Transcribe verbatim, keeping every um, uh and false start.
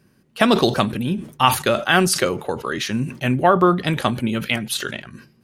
Chemical Company, Ofka Aansko Corporation, and Warburg and Company of Amsterdam.